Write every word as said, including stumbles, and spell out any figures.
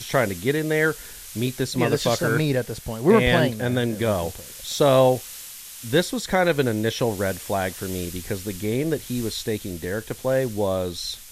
trying to get in there, meet this yeah, motherfucker. This is just a meet at this point. We were and, playing. And then go. So this was kind of an initial red flag for me because the game that he was staking Derek to play was